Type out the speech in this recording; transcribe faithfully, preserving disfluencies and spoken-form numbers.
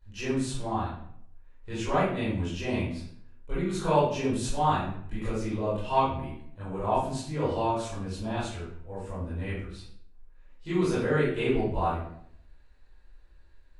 Jim Swine. His right name was James, but he was called Jim Swine because he loved hog meat and would often steal hogs from his master or from the neighbors. He was a very able-bodied